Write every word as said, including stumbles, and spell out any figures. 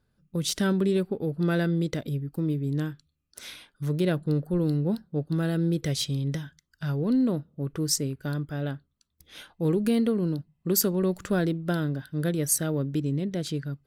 okitambulireko okumala mita ebikumi bina. Vugira ku nkulungo okumala mita kyenda. Awo nno otuuse e Kampala. Olugendo luno lusobola okutwala ebbanga nga lya ssaawa bbiri n'eddakiika